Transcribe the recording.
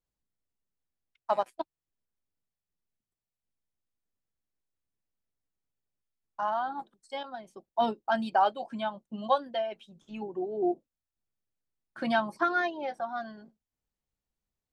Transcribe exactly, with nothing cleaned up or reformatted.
가봤어? 아, 독일에만 있어. 어, 아니, 나도 그냥 본 건데, 비디오로. 그냥 상하이에서 한